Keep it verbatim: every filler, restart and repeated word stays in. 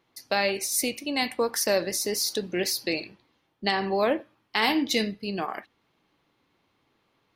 by City network services to Brisbane, Nambour and Gympie North.